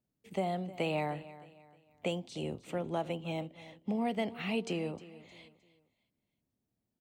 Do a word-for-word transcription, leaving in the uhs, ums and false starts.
them there. Thank you for loving him more than I do.